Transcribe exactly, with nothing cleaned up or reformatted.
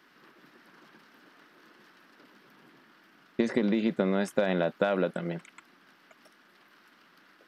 Si es que el dígito no está en la tabla también.